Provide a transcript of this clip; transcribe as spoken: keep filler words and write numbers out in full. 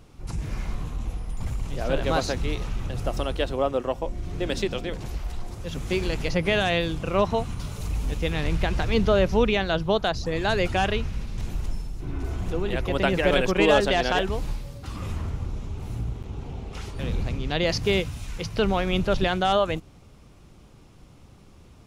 Y a ver además, qué pasa aquí, en esta zona aquí asegurando el rojo. Dime, Sitos, dime. Es un Piglet que se queda el rojo. Que tiene el encantamiento de furia en las botas, la de carry. Mira que tienes que recurrir al de a salvo. Pero la sanguinaria es que estos movimientos le han dado